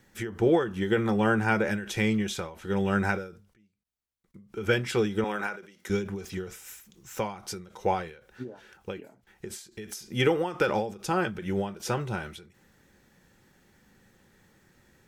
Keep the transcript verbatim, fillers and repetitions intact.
if you're bored, you're going to learn how to entertain yourself. You're going to learn how to be, eventually you're going to learn how to be good with your th- thoughts in the quiet. Yeah. Like yeah. it's, it's, you don't want that all the time, but you want it sometimes. And